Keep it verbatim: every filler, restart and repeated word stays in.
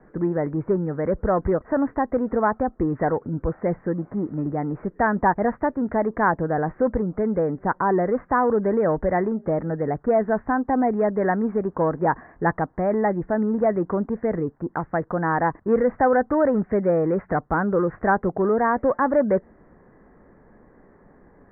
costruiva il disegno vero e proprio, sono state ritrovate a Pesaro, in possesso di chi, negli anni settanta, era stato incaricato dalla soprintendenza al restauro delle opere all'interno della chiesa Santa Maria della Misericordia, la cappella di famiglia dei Conti Ferretti a Falconara. Il restauratore infedele, strappando lo strato colorato, avrebbe